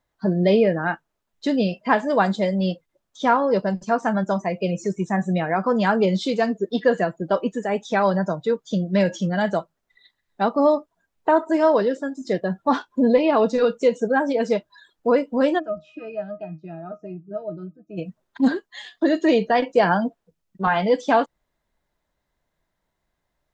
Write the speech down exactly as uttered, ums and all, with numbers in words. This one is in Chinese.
很累的啊。就你它是完全你跳有可能跳三分钟才给你休息三十秒，然后你要连续这样子一个小时都一直在跳的那种，就停没有停的那种。然后过后到最后我就甚至觉得哇很累啊，我觉得我坚持不下去，而且我会我会那种缺氧的感觉啊。然后所以之后我都自己我就自己在家买那个跳